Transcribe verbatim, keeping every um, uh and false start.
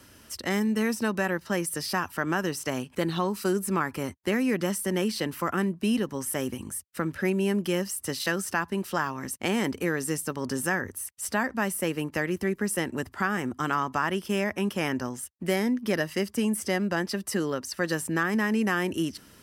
And there's no better place to shop for Mother's Day than Whole Foods Market. They're your destination for unbeatable savings, from premium gifts to show-stopping flowers and irresistible desserts. Start by saving thirty-three percent with Prime on all body care and candles. Then get a fifteen-stem bunch of tulips for just nine ninety-nine each.